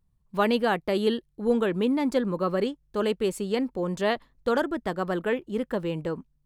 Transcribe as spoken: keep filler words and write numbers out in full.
வணிக அட்டையில் உங்கள் மின்னஞ்சல் முகவரி, தொலைபேசி எண் போன்ற தொடர்புத் தகவல்கள் இருக்க வேண்டும்.